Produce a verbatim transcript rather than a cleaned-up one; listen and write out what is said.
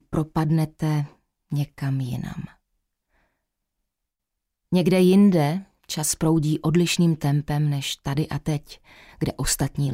propadnete někam jinam. Někde jinde čas proudí odlišným tempem než tady a teď, kde ostatní